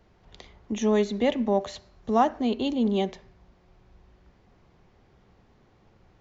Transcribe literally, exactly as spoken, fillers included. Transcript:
джой sberbox платный или нет